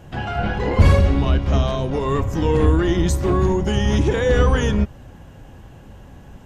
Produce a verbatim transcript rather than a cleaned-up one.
My power flurries through the air in